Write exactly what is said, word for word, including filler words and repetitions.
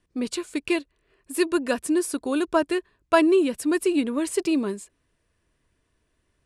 مےٚ چھےٚ فکر ز بہٕ گژھہٕ نہٕ سکولہٕ پتہٕ پننہ یژھمٕژ یونیورسٹی منٛز۔